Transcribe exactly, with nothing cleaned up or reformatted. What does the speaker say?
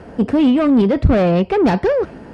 你可以用你的腿干点更好。